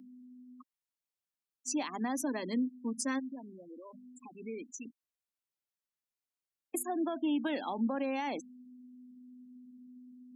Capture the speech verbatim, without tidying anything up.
지 않아서라는 부차한 변명으로 자리를 지 선거 개입을 엄벌해야 할